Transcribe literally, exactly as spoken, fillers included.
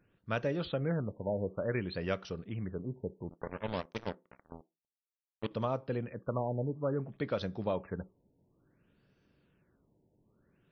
Mä tein jossain myöhemmässä vaiheessa erillisen jakson ihmisen itsetuntoon omaan tehokkuuteen. Mutta mä ajattelin, että mä annan nyt vain jonkun pikaisen kuvauksen